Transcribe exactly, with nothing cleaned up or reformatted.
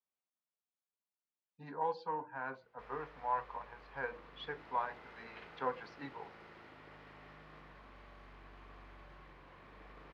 He also has a birthmark on his head shaped like the Georgia's eagle.